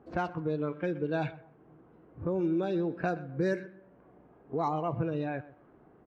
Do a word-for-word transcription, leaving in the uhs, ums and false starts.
يستقبل القبلة ثم يكبر، وعرفنا يا